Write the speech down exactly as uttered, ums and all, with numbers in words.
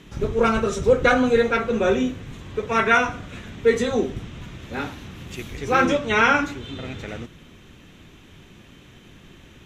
kekurangan tersebut dan mengirimkan kembali kepada P J U. Ya. Selanjutnya